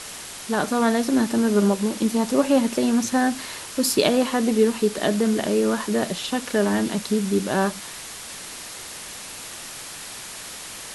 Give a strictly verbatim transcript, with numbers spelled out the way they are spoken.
لا طبعا لازم نهتم بالمضمون. انتي هتروحي هتلاقي مثلا، بصي اي حد بيروح يتقدم لاي واحدة الشكل العام اكيد بيبقى